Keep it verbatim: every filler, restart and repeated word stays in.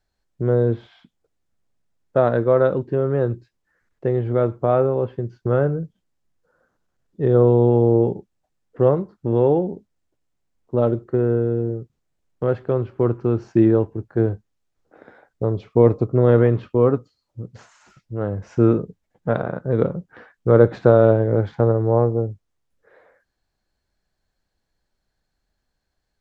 Mas pá, agora ultimamente tenho jogado pádel aos fins de semana. Eu pronto, vou. Claro que eu acho que é um desporto acessível porque é um desporto que não é bem desporto, não é? Se, ah, agora, agora que está, agora está na moda.